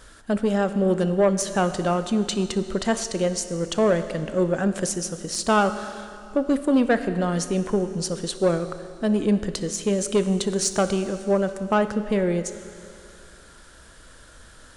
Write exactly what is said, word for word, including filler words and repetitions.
And we have more than once felt it our duty to protest against the rhetoric and overemphasis of his style, but we fully recognize the importance of his work and the impetus he has given to the study of one of the vital periods